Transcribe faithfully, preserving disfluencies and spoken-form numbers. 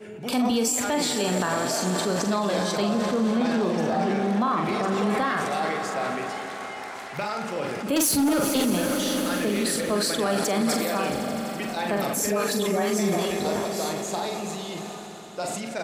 It can be especially embarrassing to acknowledge that you feel miserable and you remark on you that. This new image that you're supposed to identify, that's supposed to resonate with us.